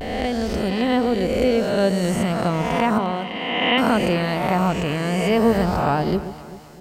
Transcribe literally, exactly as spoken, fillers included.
cinquante, quarante et un, quarante et un, zéro vingt-trois.